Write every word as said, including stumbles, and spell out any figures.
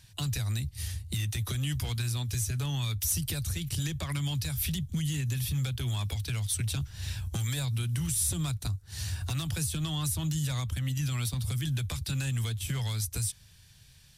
interné. Il était connu pour des antécédents euh, psychiatriques. Les parlementaires Philippe Mouillet et Delphine Batteau ont apporté leur soutien au maire de Douce ce matin. Un impressionnant incendie hier après-midi dans le centre-ville de Parthenay. Une voiture euh, stationnée